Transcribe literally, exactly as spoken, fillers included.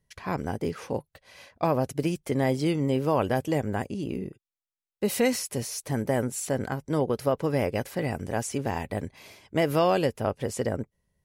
hamnade i chock av att britterna i juni valde att lämna E U. Befästes tendensen att något var på väg att förändras i världen med valet av president